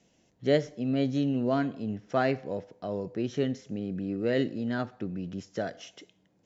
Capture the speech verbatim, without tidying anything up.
just imagine one in five of our patients may be well enough to be discharged